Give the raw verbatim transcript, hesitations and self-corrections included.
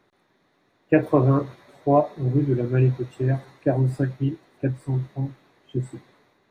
quatre-vingt-trois rue de la Malécotière, quarante-cinq mille quatre cent trente Chessy